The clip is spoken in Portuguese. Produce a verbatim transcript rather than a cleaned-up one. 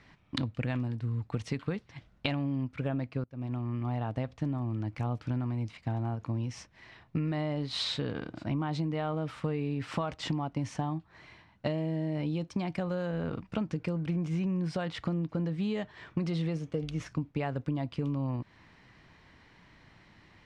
o programa do curto-circuito. Era um programa que eu também não, não era adepta, não, naquela altura não me identificava nada com isso, mas uh, a imagem dela foi forte, chamou a atenção. Uh, e eu tinha aquela, pronto, aquele brilhozinho nos olhos quando, quando havia. Muitas vezes até lhe disse com piada, punha aquilo no...